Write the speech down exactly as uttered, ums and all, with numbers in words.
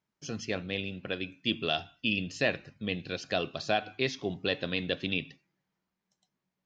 És essencialment impredictible i incert mentre que el passat és completament definit.